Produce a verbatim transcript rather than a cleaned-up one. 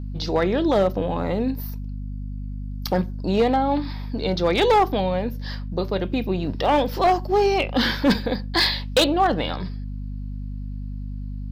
enjoy your loved ones. You know, enjoy your loved ones, but for the people you don't fuck with, ignore them.